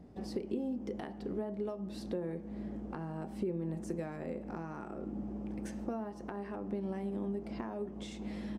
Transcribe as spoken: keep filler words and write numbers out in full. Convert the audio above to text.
So we ate at Red Lobster uh, a few minutes ago, uh, except for that I have been laying on the couch